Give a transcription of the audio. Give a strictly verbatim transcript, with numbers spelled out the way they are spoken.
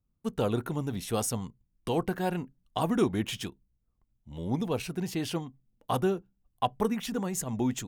തളിർക്കുമെന്ന വിശ്വാസം തോട്ടക്കാരൻ അവിടെ ഉപേക്ഷിച്ചു. മൂന്ന് വർഷത്തിന് ശേഷം അത് അപ്രതീക്ഷിതമായി സംഭവിച്ചു.